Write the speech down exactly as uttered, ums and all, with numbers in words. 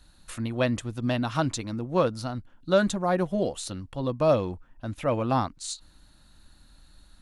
And he went with the men a-hunting in the woods, and learned to ride a horse, and pull a bow, and throw a lance.